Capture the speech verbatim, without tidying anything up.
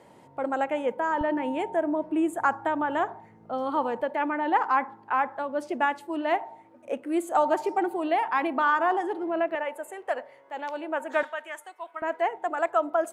पण मला काही येता आलं नाही आहे, तर मग प्लीज आत्ता मला हवं आहे. तर त्या म्हणाल्या आठ आठ ऑगस्टची बॅच फुल आहे, एकवीस ऑगस्टची पण फुल आहे आणि बाराला जर तुम्हाला करायचं असेल तर त्यांना बोली माझं गणपती असतं कोकणात आहे तर मला कंपल्सरी